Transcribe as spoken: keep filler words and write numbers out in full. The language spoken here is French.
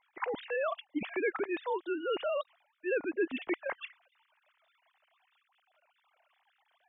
Il fait la connaissance de Zaza, la vedette du spectacle.